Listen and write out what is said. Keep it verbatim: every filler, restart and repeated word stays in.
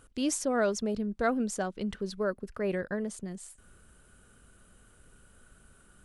These sorrows made him throw himself into his work with greater earnestness.